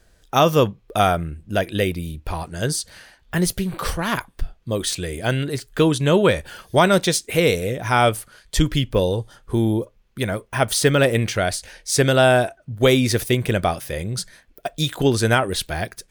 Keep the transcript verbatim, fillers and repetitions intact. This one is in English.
other um, like lady partners, and it's been crap mostly, and it goes nowhere. Why not just here have two people who, you know, have similar interests, similar ways of thinking about things, equals in that respect,